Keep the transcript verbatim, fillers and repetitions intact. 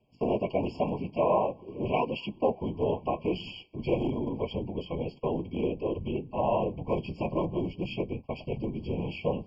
taka niesamowita radość i pokój, bo papież udzielił właśnie błogosławieństwa Ludwie Dorbi, a Bóg Ojciec zabrał go już do siebie właśnie w drugi dzień świąt.